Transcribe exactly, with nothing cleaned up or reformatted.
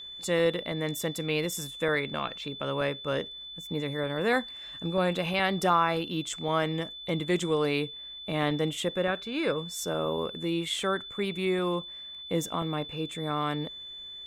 and then sent to me. This is very not cheap, by the way, but that's neither here nor there. I'm going to hand dye each one individually and then ship it out to you. So the shirt preview is on my Patreon.